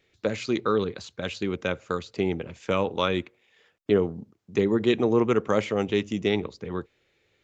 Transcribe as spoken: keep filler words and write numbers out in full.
especially early, especially with that first team. And I felt like, you know, they were getting a little bit of pressure on J T Daniels. They were